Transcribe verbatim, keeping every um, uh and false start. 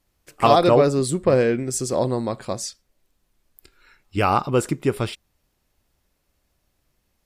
Gerade glaub, bei so Superhelden ist das auch nochmal krass. Ja, aber es gibt ja verschiedene